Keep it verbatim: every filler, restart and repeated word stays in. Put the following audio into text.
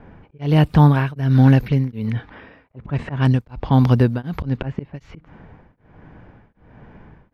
et aller attendre ardemment la pleine lune. Elle préféra ne pas prendre de bain pour ne pas s'effacer.